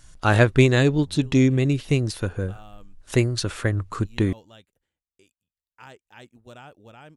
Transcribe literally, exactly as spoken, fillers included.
I have been able to do many things for her, things a friend could do. Like, I, I, what I, what I'm,